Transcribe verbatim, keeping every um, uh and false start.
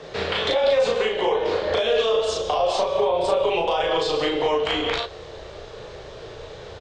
क्या किया supreme court? पहले तो आप सबको हम सबको मुबारक हो सुप्रीम कोर्ट की